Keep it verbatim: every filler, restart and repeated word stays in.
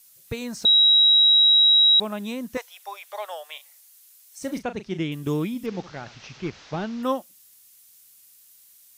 pensa non a niente, tipo i pronomi. Se vi state chiedendo i democratici che fanno,